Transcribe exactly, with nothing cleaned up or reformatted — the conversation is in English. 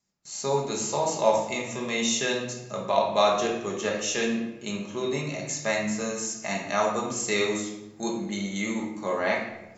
So the source of information about budget projection, including expenses and album sales, would be you, correct?